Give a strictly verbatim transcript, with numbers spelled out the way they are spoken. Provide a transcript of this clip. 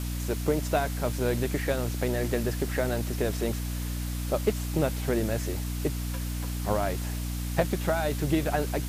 It's the print stack of the execution of the spinal detail description and this kind of things. So it's not really messy. It's all right. Have to try to give an, a